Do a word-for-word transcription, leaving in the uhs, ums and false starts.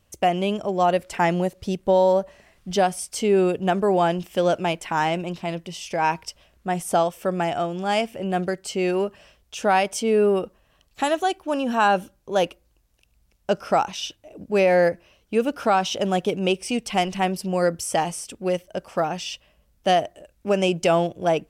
spending a lot of time with people just to, number one, fill up my time and kind of distract myself from my own life. And number two, try to kind of like when you have like a crush where you have a crush and like it makes you ten times more obsessed with a crush that when they don't like